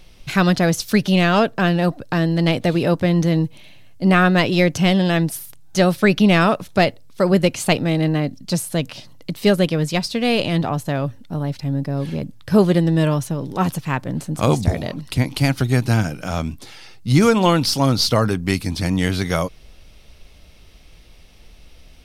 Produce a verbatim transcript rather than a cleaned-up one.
how much I was freaking out on op- on the night that we opened, and, and now I'm at year ten and I'm still freaking out, but for with excitement, and I just like it feels like it was yesterday and also a lifetime ago. We had COVID in the middle, so lots have happened since oh, we started. Boy. Can't can't forget that. Um, you and Lauren Sloan started Beacon ten years ago.